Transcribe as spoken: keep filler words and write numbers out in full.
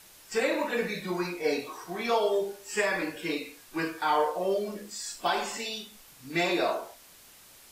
Today we're going to be doing a Creole salmon cake with our own spicy mayo.